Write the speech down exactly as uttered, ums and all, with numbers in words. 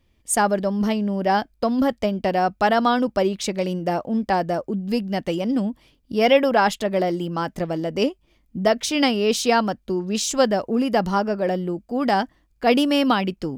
ಸಾವಿರದ ಒಂಬೈನೂರ ತೊಂಬತ್ತೆಂಟರ ಪರಮಾಣು ಪರೀಕ್ಷೆಗಳಿಂದ ಉಂಟಾದ ಉದ್ವಿಗ್ನತೆಯನ್ನು ಎರಡು ರಾಷ್ಟ್ರಗಳಲ್ಲಿ ಮಾತ್ರವಲ್ಲದೆ ದಕ್ಷಿಣ ಏಷ್ಯಾ ಮತ್ತು ವಿಶ್ವದ ಉಳಿದ ಭಾಗಗಳಲ್ಲೂ ಕೂಡ ಕಡಿಮೆ ಮಾಡಿತು.